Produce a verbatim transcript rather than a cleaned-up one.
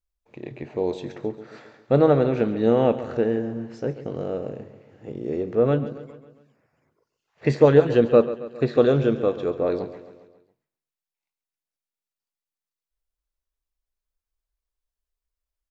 qui est, qui est fort aussi, je trouve. Ouais, non, la Mano, j'aime bien. Après, c'est vrai qu'il y en a. Il y a, il y a pas mal. de- Chris Corleone, j'aime pas. Chris Corleone, j'aime pas, tu vois, par exemple.